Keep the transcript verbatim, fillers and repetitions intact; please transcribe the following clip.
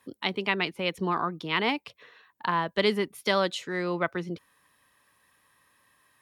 I think I might say it's more organic, uh, but is it still a true representation?